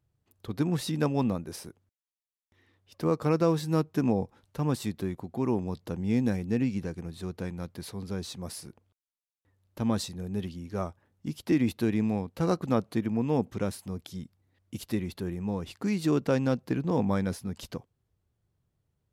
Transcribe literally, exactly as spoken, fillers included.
とても不思議なもんなんです。人は体を失っても魂という心を持った見えないエネルギーだけの状態になって存在します。魂のエネルギーが生きている人よりも高くなっているものをプラスの気、生きている人よりも低い状態になっているのをマイナスの気と。